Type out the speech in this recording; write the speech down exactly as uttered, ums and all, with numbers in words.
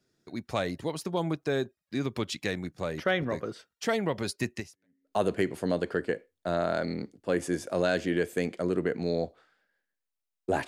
that we played. What was the one with the the other budget game we played? Train Robbers. The, Train Robbers did this. Other people from other cricket um, places allows you to think a little bit more